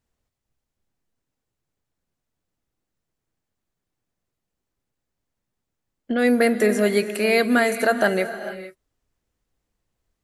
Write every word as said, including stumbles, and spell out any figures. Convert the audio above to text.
No inventes, oye, qué maestra tan nef-